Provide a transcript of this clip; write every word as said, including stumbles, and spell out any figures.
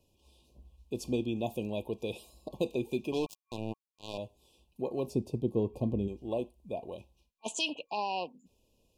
it's maybe nothing like what they what they think it'll. Uh, what what's a typical company like that way? I think uh,